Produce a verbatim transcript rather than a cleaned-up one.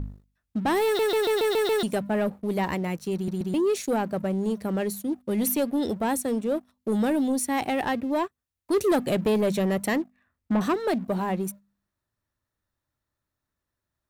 Bayan ga farar hula a Najeriya, sun yi shugabanni kamar su Olusegun Obasanjo, Umar Musa Yar'Adua, Goodluck Ebele Jonathan, Muhammad Buhari.